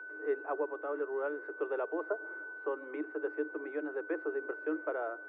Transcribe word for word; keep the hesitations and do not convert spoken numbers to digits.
el agua potable rural del sector de La Poza. Son mil setecientos millones de pesos de inversión para